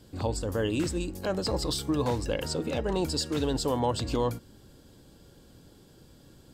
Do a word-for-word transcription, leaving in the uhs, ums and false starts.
holster very easily, and there's also screw holes there, so if you ever need to screw them in somewhere more secure,